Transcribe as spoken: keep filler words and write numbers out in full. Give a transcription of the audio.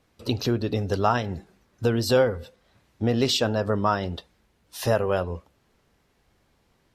Not included in the line, the reserve, militia never mind, farewell.